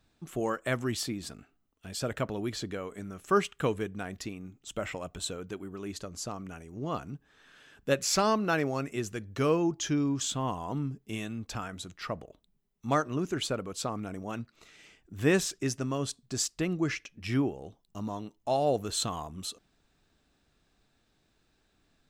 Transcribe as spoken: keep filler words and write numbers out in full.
for every season. I said a couple of weeks ago in the first covid nineteen special episode that we released on Psalm ninety-one that Psalm ninety-one is the go-to psalm in times of trouble. Martin Luther said about Psalm ninety-one, "This is the most distinguished jewel among all the psalms."